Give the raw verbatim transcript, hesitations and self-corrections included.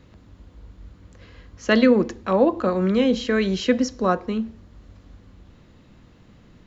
салют а okko у меня еще еще бесплатный